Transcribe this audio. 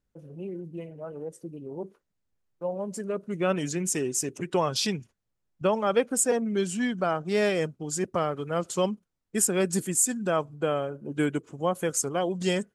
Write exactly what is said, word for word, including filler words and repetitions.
Venir ou bien dans le reste de l'Europe. Donc, on dit que la plus grande usine, c'est plutôt en Chine. Donc, avec ces mesures barrières imposées par Donald Trump, il serait difficile de, de, de pouvoir faire cela, ou bien